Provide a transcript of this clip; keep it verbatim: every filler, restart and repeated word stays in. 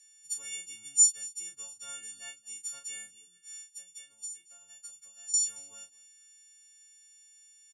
Voyez des mines speltées bordant le lac des trente et un îles, thème énoncé par la corporation